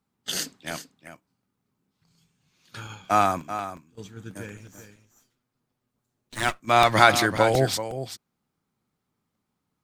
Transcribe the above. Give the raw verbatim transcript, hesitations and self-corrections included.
Yeah, yeah. Um, um, those were the days. Yeah, uh, Roger, Roger Bowles. Bowles.